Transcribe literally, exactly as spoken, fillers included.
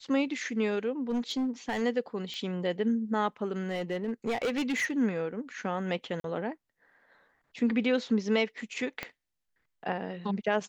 tutmayı düşünüyorum. Bunun için seninle de konuşayım dedim. Ne yapalım, ne edelim? Ya evi düşünmüyorum şu an mekan olarak. Çünkü biliyorsun bizim ev küçük. Ee, Hı. biraz